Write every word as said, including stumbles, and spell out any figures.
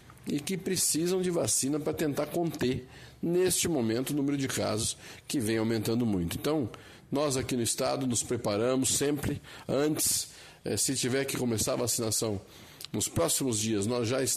e que precisam de vacina para tentar conter, neste momento, o número de casos que vem aumentando muito. Então, nós aqui no Estado nos preparamos sempre, antes, eh, se tiver que começar a vacinação nos próximos dias, nós já estamos